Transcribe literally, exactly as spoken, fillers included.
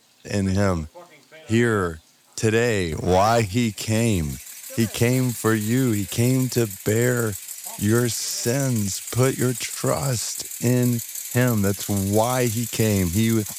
in him here today, why he came. He came for you. He came to bear your sins. Put your trust in him. That's why he came. He